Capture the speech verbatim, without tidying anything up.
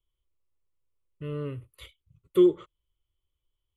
Mm, ¿tú,